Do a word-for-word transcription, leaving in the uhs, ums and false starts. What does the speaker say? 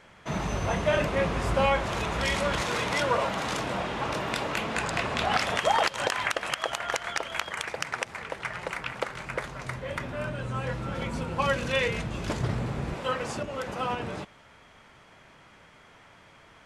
I gotta get the star to the dreamers to the heroes. Eddie Mann and I are two weeks apart in age during a similar time as